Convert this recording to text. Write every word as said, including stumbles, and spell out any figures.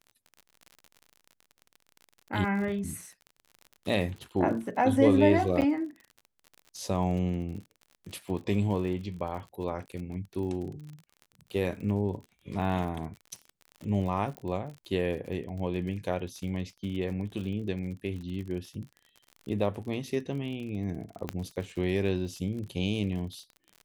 E Ah, mas é, tipo, às às os vezes vale rolês a lá pena. são, tipo, tem rolê de barco lá que é muito, que é no, na, num lago lá, que é, é um rolê bem caro assim, mas que é muito lindo, é muito imperdível assim. E dá pra conhecer também eh, algumas cachoeiras assim, canyons.